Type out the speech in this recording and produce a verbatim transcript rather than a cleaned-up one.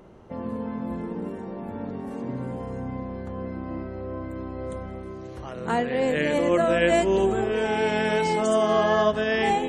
Alrededor de tu mesa